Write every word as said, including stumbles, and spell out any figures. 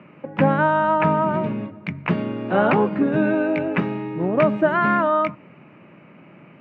青くもろさを